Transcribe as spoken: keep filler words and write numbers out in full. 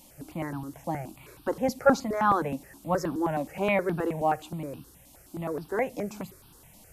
the piano and playing. But his personality wasn't one of, hey, everybody watch me. You know, it was very interest,